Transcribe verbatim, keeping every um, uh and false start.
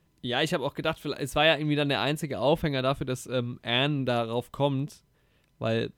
Ja, ich habe auch gedacht, es war ja irgendwie dann der einzige Aufhänger dafür, dass ähm, Anne darauf kommt, weil